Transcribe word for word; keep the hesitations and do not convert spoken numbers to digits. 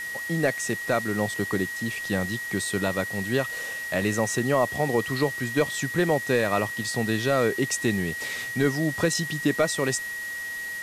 Inacceptable, lance le collectif qui indique que cela va conduire les enseignants à prendre toujours plus d'heures supplémentaires alors qu'ils sont déjà exténués. Ne vous précipitez pas sur les